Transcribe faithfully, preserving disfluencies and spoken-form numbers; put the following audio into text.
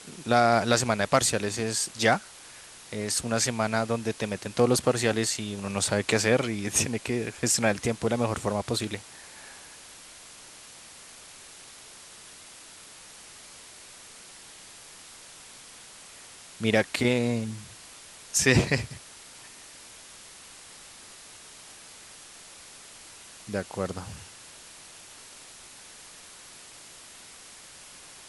la, la semana de parciales es ya. Es una semana donde te meten todos los parciales y uno no sabe qué hacer y tiene que gestionar el tiempo de la mejor forma posible. Mira que... Sí, de acuerdo.